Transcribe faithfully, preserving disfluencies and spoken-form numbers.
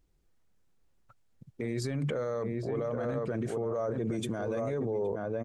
Agent बोला मैंने twenty four hour के बीच में आ जाएंगे वो।